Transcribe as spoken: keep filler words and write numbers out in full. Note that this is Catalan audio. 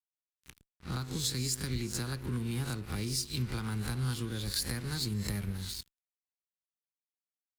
Ha d'aconseguir estabilitzar l'economia del país implementant mesures externes i internes.